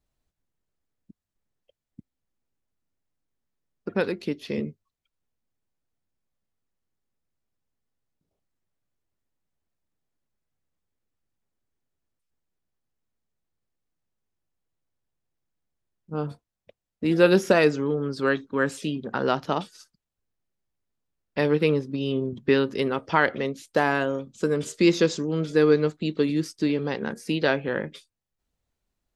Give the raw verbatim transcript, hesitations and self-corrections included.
Look at the kitchen. Oh, these are the size rooms we're, we're seeing a lot of. Everything is being built in apartment style. So them spacious rooms there were enough people used to, you might not see that here.